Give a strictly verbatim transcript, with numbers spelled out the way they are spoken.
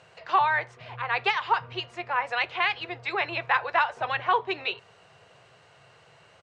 cards, and I get hot pizza, guys, and I can't even do any of that without someone helping me.